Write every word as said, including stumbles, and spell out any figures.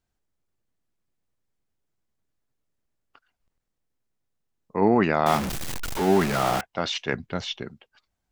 Oh ja, oh ja, das stimmt, das stimmt.